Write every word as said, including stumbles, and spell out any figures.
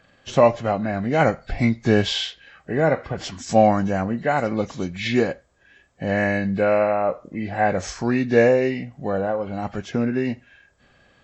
talked about, man, we got to paint this. We got to put some flooring down. We got to look legit. And uh, we had a free day where that was an opportunity.